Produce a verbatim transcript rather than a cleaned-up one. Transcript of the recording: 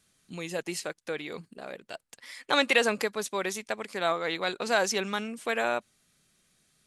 Muy satisfactorio, la verdad. No mentiras, aunque pues pobrecita porque la haga igual. O sea, si el man fuera